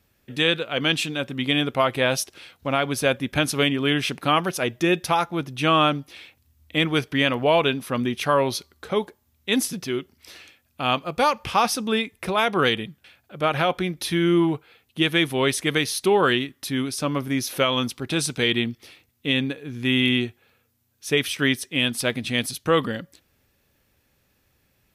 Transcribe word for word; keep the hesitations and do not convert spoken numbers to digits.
did, I mentioned at the beginning of the podcast, when I was at the Pennsylvania Leadership Conference, I did talk with John and with Brianna Walden from the Charles Koch Institute um, about possibly collaborating, about helping to give a voice, give a story to some of these felons participating in the Safe Streets and Second Chances program.